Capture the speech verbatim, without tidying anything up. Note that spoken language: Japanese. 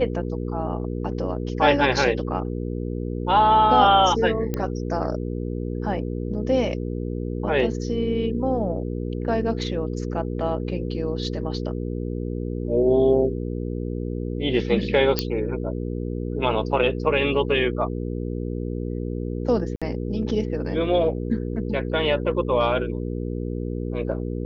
ータとか、あとは機械学習とかが強かった、はいはい、ので、はい、私も機械学習を使った研究をしてました。おー、いいですね、機械学習。なんか、今のトレ、トレンドというか、そうですね、人気ですよね。自分も若干やったことはあるので、なんか、